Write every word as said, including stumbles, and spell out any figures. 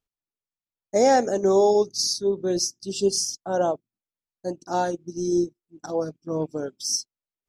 I am an old, superstitious Arab, and I believe in our proverbs.